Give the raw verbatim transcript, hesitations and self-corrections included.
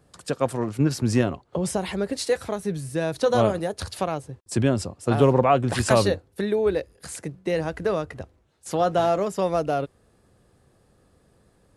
الثقه في النفس مزيانه. هو الصراحه ما كنتش تيق في راسي بزاف حتى ضروري عندي تثقت في راسي. سي بيان سا صافي جرب ربعه قلتي صافي. في الاول خصك دير هكذا وهكذا سوا دارو سوا ما دارو.